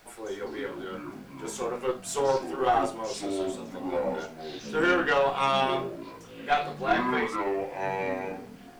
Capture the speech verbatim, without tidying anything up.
Hopefully you'll be able to just sort of absorb through osmosis or something like that. So here we go. Um, got the black face.